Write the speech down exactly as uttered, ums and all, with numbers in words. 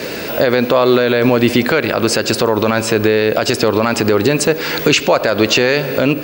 Eventualele modificări aduse acestor ordonanțe de, aceste ordonanțe de urgențe își poate aduce în